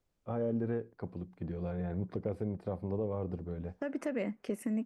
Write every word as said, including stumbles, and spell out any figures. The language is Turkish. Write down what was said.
hayallere kapılıp gidiyorlar yani. Mutlaka senin etrafında da vardır böyle. Tabii tabii, kesinlikle.